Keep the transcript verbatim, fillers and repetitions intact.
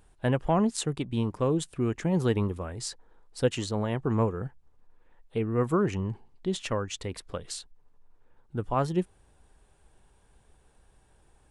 and upon its circuit being closed through a translating device, such as a lamp or motor, a reversion discharge takes place. The positive